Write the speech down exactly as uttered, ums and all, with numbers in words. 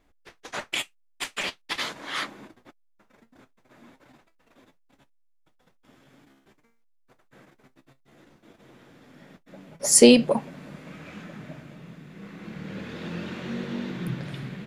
Sí, po.